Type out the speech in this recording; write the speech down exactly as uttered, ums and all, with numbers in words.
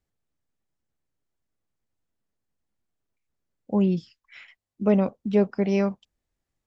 Uy, bueno, yo creo.